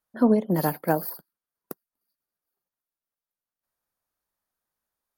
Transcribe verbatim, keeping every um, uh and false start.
Anghywir yn yr arbrawf.